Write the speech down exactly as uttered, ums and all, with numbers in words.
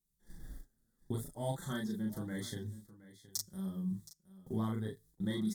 with all kinds of information. Um, a lot of it maybe